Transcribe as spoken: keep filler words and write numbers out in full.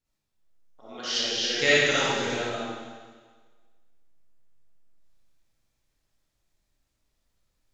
هم الش- الشركات بتاخد الكلام ده.